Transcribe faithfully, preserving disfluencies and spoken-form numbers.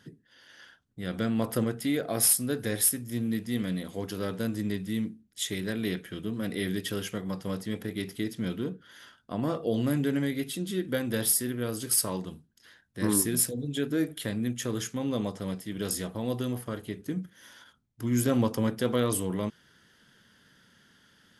Ya ben matematiği aslında dersi dinlediğim hani hocalardan dinlediğim şeylerle yapıyordum. Hani evde çalışmak matematiğime pek etki etmiyordu. Ama online döneme geçince ben dersleri birazcık saldım. Dersleri Hmm. salınca da kendim çalışmamla matematiği biraz yapamadığımı fark ettim. Bu yüzden matematikte bayağı zorlandım.